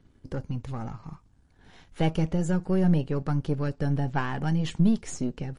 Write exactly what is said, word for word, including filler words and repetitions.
mint valaha. Fekete zakója még jobban ki volt tömve válban, és még szűkebb